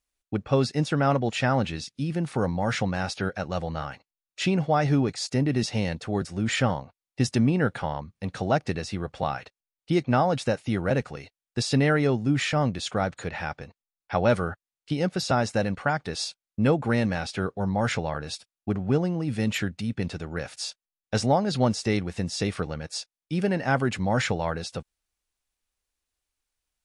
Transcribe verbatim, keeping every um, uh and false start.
would pose insurmountable challenges even for a martial master at level nine. Qin Huaihu extended his hand towards Liu Shang, his demeanor calm and collected as he replied. He acknowledged that theoretically, the scenario Liu Shang described could happen. However, he emphasized that in practice, no grandmaster or martial artist would willingly venture deep into the rifts. As long as one stayed within safer limits, even an average martial artist of